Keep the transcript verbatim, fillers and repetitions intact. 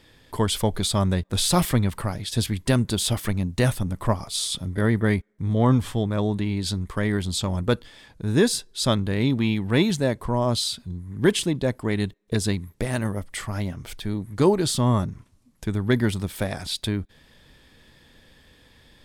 of course, focus on the, the suffering of Christ, his redemptive suffering and death on the cross, and very, very mournful melodies and prayers and so on. But this Sunday, we raise that cross, richly decorated, as a banner of triumph to goad us on through the rigors of the fast, to